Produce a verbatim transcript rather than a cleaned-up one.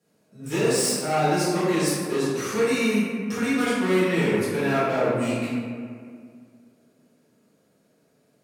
This uh, this book is is pretty pretty much brand new. It's been out about a week.